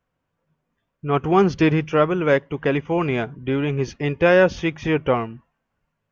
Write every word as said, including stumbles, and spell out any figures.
Not once did he travel back to California during his entire six-year term.